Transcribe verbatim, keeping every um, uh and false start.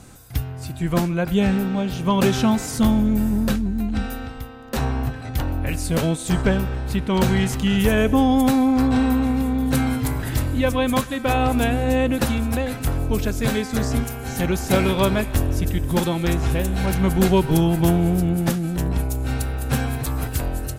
Si tu vends de la bière, moi je vends des chansons. Elles seront superbes si ton whisky est bon. Y a vraiment que les barmen qui m'aident pour chasser mes soucis, c'est le seul remède. Si tu te gourdes dans mes ailes, moi je me bourre au bourbon.